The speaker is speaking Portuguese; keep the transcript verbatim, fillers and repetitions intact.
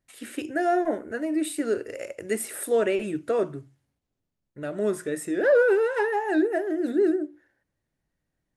Que fi... Não, não é nem do estilo. É desse floreio todo na música. Esse.